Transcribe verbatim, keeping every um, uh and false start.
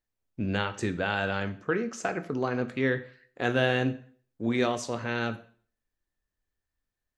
Not too bad. I'm pretty excited for the lineup here. And then we also have